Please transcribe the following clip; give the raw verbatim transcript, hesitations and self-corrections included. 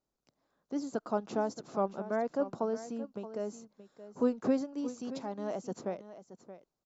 This is a contrast from American policy makers who increasingly see China as a threat.